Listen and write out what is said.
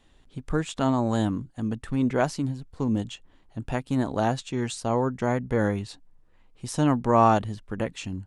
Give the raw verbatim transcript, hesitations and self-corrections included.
He perched on a limb, and between dressing his plumage and pecking at last year's sour dried berries, he sent abroad his prediction.